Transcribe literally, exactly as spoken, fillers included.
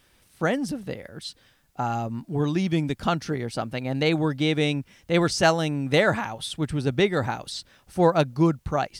friends of theirs um, were leaving the country or something, and they were giving, they were selling their house, which was a bigger house, for a good price.